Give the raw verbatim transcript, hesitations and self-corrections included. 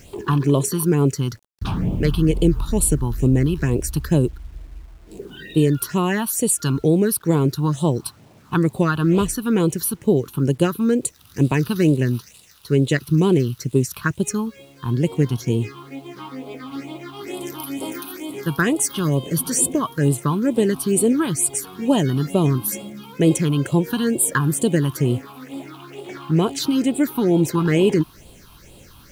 and losses mounted, making it impossible for many banks to cope. The entire system almost ground to a halt and required a massive amount of support from the government and Bank of England to inject money to boost capital and liquidity. The bank's job is to spot those vulnerabilities and risks well in advance, maintaining confidence and stability. Much-needed reforms were made in